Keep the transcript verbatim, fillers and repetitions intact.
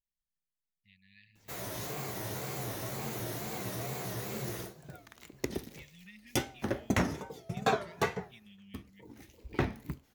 Tiene orejas y no, y no canta y no duerme.